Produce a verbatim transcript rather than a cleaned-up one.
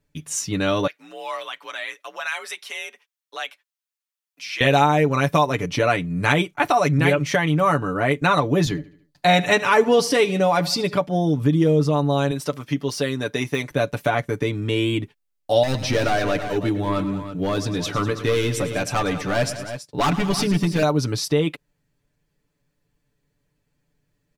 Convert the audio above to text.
It's, you know, like more like what I when I was a kid, like Jedi. When I thought like a Jedi Knight, I thought like knight yep. in shining armor, right? Not a wizard. And and I will say, you know, I've seen a couple videos online and stuff of people saying that they think that the fact that they made all Jedi like Obi-Wan was in his hermit days, like that's how they dressed. A lot of people seem to think that that was a mistake.